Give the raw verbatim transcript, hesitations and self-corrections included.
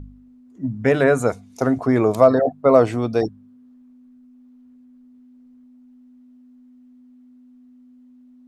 Beleza, tranquilo. Valeu pela ajuda aí.